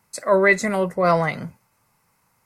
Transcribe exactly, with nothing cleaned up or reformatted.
original dwelling.